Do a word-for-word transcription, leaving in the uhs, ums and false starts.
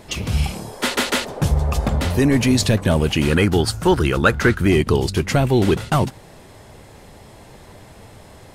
Phinergy's technology enables fully electric vehicles to travel without